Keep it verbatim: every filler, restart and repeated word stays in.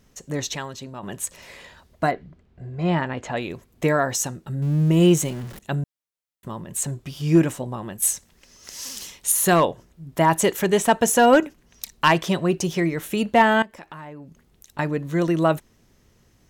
There's challenging moments. But man, I tell you, there are some amazing, amazing moments, some beautiful moments. So that's it for this episode. I can't wait to hear your feedback. I I would really love